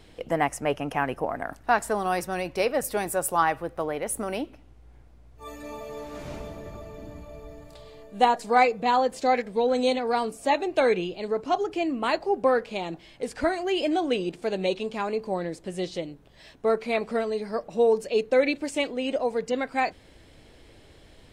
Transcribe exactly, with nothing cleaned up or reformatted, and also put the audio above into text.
the next Macon County coroner. Fox Illinois' Monique Davis joins us live with the latest. Monique. That's right. Ballots started rolling in around seven thirty, and Republican Michael Burkham is currently in the lead for the Macon County coroner's position. Burkham currently holds a thirty percent lead over Democrat